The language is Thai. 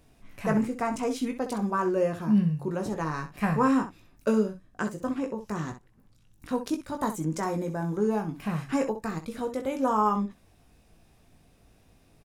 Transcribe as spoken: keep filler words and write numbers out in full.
แต่มันคือการใช้ชีวิตประจำวันเลยค่ะคุณรัชดาว่าเอออาจจะต้องให้โอกาสเขาคิดเขาตัดสินใจในบางเรื่องให้โอกาสที่เขาจะได้ลอง